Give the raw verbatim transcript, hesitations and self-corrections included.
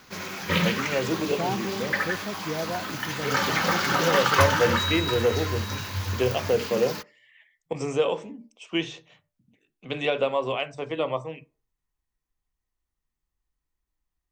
Ja, so gut auch nicht. Ja, aber ich weil die Tränen sehr, sehr hoch sind mit der Abseitsfalle und sind sehr offen. Sprich, wenn die halt da mal so ein, zwei Fehler machen,